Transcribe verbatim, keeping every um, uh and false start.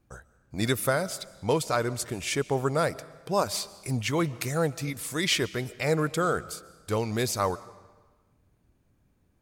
Need it fast? Most items can ship overnight. Plus, enjoy guaranteed free shipping and returns. Don't miss our